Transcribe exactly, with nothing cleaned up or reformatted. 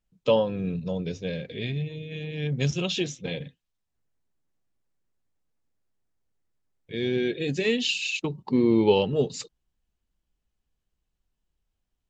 タンなんですね。えー、珍しいですね。えー、え、前職はもう、さ